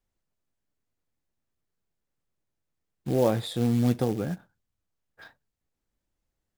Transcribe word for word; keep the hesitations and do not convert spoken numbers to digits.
Buah, eso es muy top, ¿eh?